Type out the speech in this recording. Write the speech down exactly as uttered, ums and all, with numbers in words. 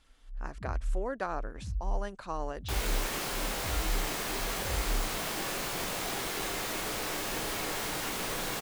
I've got four daughters, all in college.